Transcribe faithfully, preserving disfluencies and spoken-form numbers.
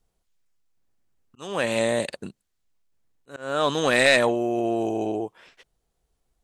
Não é. Não, não é. O